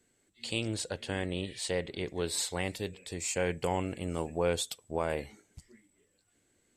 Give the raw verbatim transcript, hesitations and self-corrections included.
King's attorney said it was slanted to show Don in the worst way.